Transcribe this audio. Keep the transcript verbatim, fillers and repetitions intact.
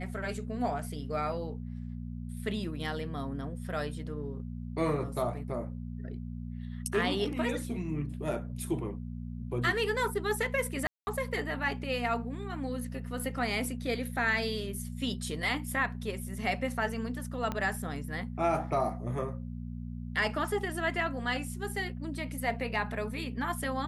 É Freud com O, assim, igual frio em alemão, não Freud do Ah, nosso tá, bem tá. Freud. Eu não Aí, pois, conheço muito. É, desculpa. Pode. amigo, não, se você pesquisar, com certeza vai ter alguma música que você conhece que ele faz feat, né? Sabe? Que esses rappers fazem muitas colaborações, né? Ah, tá. Aham. Aí com certeza vai ter alguma. Mas se você um dia quiser pegar pra ouvir, nossa, eu amo